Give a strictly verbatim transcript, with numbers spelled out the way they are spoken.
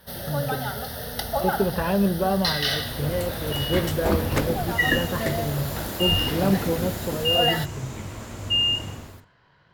كنت بتعامل بقى مع الاسماك والزبده والحاجات دي كلها تحت الفوق، كلها مكونات صغيره جدا.